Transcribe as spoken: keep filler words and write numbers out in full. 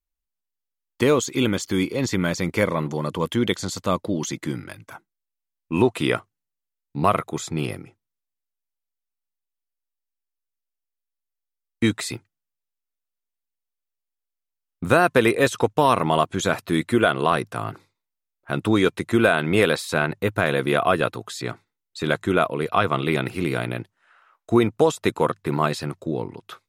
Teos ilmestyi ensimmäisen kerran vuonna tuhatyhdeksänsataakuusikymmentä. Lukija Markus Niemi. yksi. Vääpeli Esko Paarmala pysähtyi kylän laitaan. Hän tuijotti kylään mielessään epäileviä ajatuksia, sillä kylä oli aivan liian hiljainen, kuin postikorttimaisen kuollut.